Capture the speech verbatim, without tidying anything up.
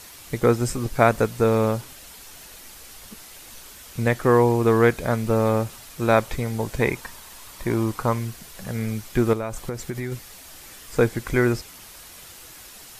because this is the path that the Necro, the Rit, and the lab team will take to come and do the last quest with you. So if you clear this